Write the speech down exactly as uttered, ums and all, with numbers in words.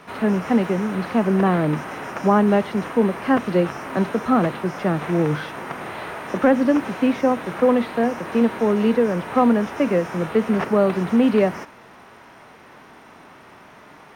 Tony Hennigan and Kevin Mann, wine merchant Cormac Cassidy, and the pilot was Jack Walsh. The president, the Taoiseach, the Taoiseach, the Fianna Fáil leader and prominent figures in the business world and media